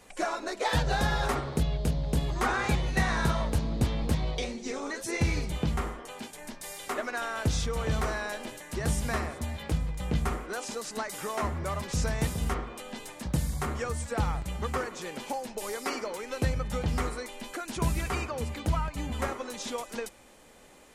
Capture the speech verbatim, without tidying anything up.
Come together right now in unity. Let me not show you, man. Yes, man. Let's just like grow up, know what I'm saying? Yo, stop, my brethren, homeboy, amigo, in the name of good music, control your egos, cause while you revel in short-lived